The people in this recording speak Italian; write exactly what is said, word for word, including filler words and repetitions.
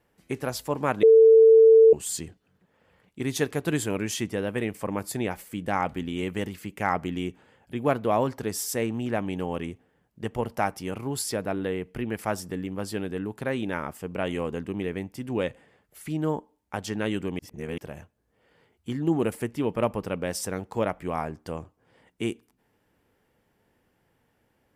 e trasformarli in russi. I ricercatori sono riusciti ad avere informazioni affidabili e verificabili riguardo a oltre seimila minori deportati in Russia dalle prime fasi dell'invasione dell'Ucraina a febbraio del duemilaventidue fino a gennaio duemilaventitré. Il numero effettivo però potrebbe essere ancora più alto e